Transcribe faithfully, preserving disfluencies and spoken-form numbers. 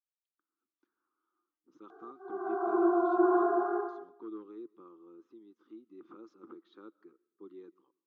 Certains conifères girolles sont colorés par symétrie des faces avec chaque polyèdre.